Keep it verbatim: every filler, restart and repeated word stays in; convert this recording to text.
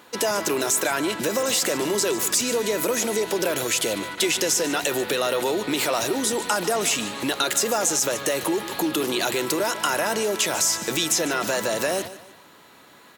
Teátru na Stráni ve Valašském muzeu v přírodě v Rožnově pod Radhoštěm. Těšte se na Evu Pilarovou, Michala Hrůzu a další. Na akci vás zve T-klub, Kulturní agentura a Rádio Čas. Více na w w w